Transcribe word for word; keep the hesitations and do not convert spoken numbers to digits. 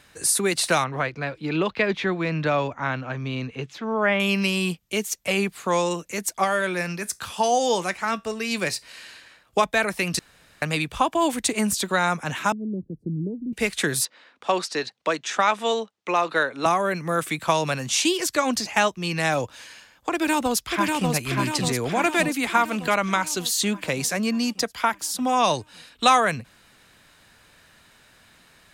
switched on. Right, now you look out your window and I mean, it's rainy, it's April, it's Ireland, it's cold, I can't believe it. What better thing to do than maybe pop over to Instagram and have a look at some lovely pictures posted by travel blogger Lauren Murphy Coleman, and she is going to help me now. What about all those packing all those that you need to do? What about if you haven't got a massive suitcase and you need to pack small? Lauren,